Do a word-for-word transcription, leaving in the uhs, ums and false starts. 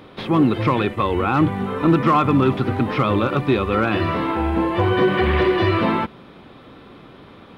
swung the trolley pole round and the driver moved to the controller at the other end.